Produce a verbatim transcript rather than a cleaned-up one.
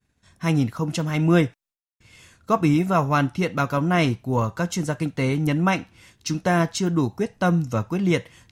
hai nghìn không trăm hai mươi. Góp ý vào hoàn thiện báo cáo này của các chuyên gia kinh tế nhấn mạnh chúng ta chưa đủ quyết tâm và quyết liệt